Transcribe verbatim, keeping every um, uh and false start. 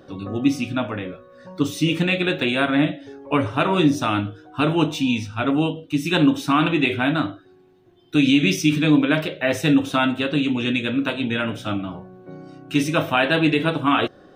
तो वो भी सीखना पड़ेगा। तो सीखने के लिए तैयार रहें, और हर वो इंसान, हर वो चीज, हर वो किसी का नुकसान भी देखा है ना, तो ये भी सीखने को मिला कि ऐसे नुकसान किया तो ये मुझे नहीं करना ताकि मेरा नुकसान ना हो। किसी का फायदा भी देखा तो हाँ